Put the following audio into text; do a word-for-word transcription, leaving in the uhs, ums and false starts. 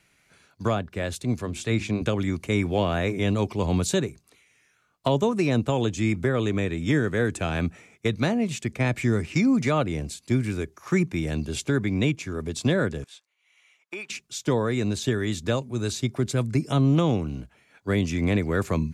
broadcasting from station W K Y in Oklahoma City. Although the anthology barely made a year of airtime, it managed to capture a huge audience due to the creepy and disturbing nature of its narratives. Each story in the series dealt with the secrets of the unknown, ranging anywhere from